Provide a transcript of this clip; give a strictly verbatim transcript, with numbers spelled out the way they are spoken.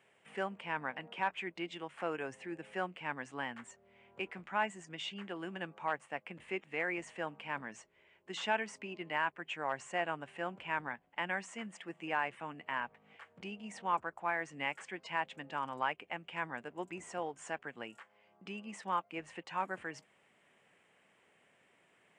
film camera and capture digital photos through the film camera's lens. It comprises machined aluminum parts that can fit various film cameras. The shutter speed and aperture are set on the film camera and are synced with the iPhone app. DigiSwap requires an extra attachment on a Leica M camera that will be sold separately. DigiSwap gives photographers